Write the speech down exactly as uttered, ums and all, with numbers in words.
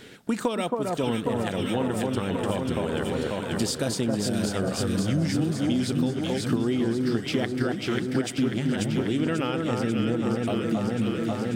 We caught up with Dawn and had a wonderful time talking with her, discussing her unusual musical career trajectory, which began, believe it or not, as a member of